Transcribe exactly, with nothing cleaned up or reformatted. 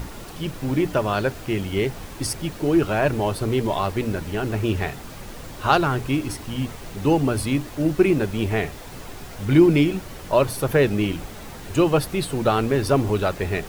की पूरी तवालत के लिए इसकी कोई गैर मौसमी मुआविन नदियाँ नहीं हैं। हालांकि इसकी दो मज़ीद ऊपरी नदी हैं, ब्लू नील और सफ़ेद नील, जो वस्ती सूडान में ज़म हो जाते हैं।